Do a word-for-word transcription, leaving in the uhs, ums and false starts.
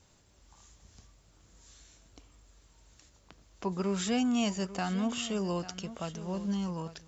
погружение затонувшей лодки подводные лодки